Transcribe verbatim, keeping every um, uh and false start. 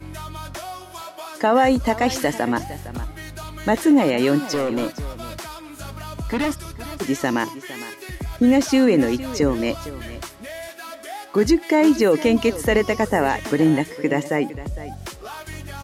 河合隆久様、松ヶ谷よん丁目、倉筋様、東上野いち丁目。ごじゅっかい以上献血された方はご連絡ください。